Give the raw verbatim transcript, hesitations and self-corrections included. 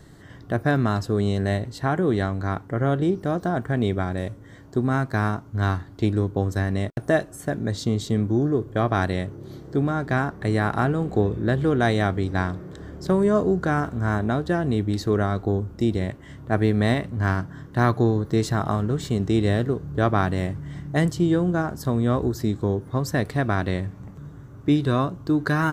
တစ်ဖက်မှာဆိုရင်လည်းရှားတို့ရောင်ကတော်တော်လေးဒေါသထွက်နေပါတယ်သူမကငါဒီလိုပုံစံနဲ့အသက်ဆက်မရှင်ရှင်ဘူးလို့ပြောပါတယ်သူမကအရာအလုံးကိုလက်လွတ်လိုက်ရပြီလားဆုံရောဦးကငါနောက်ကျနေပြီဆိုတာကိုသိတယ်ဒါပေမဲ့ငါဒါကိုတေချာအောင်လုပ်ရှင်သေးတယ်လို့ပြောပါတယ်အန်ချီယုံကဆုံရောဦးစီကိုဖုံးဆက်ခဲ့ပါတယ်ပြီးတော့သူက